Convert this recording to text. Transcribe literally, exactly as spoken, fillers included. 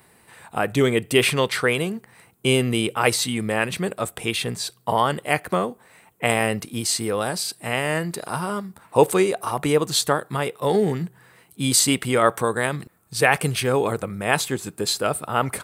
uh, doing additional training in the I C U management of patients on ECMO and E C L S, and um, hopefully I'll be able to start my own E C P R program. Zach and Joe are the masters at this stuff. I'm